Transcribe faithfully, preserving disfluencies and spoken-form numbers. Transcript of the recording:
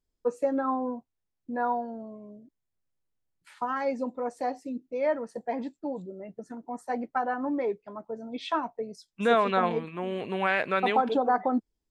você não, não faz um processo inteiro, você perde tudo, né? Então você não consegue parar no meio, porque é uma coisa meio chata isso. Não, não, meio... não, não é, não é nem um pouco... pode jogar quando